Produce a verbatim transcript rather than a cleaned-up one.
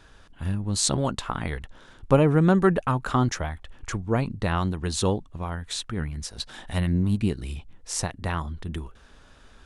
I was somewhat tired, but I remembered our contract to write down the result of our experiences and immediately sat down to do it.